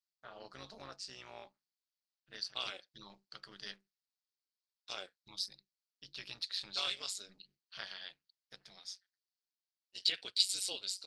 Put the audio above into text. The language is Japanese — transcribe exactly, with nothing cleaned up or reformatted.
あ、僕の友達も、あれですよ、はい。建築の学部で、はい。もうすね、一級建築士のあ、います。はいはいはい、やってます。え結構きつそうですか？